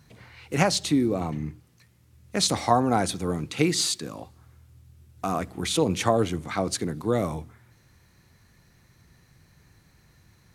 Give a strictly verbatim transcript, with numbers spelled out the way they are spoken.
It has to, um, it has to harmonize with our own taste still. Uh, like we're still in charge of how it's going to grow.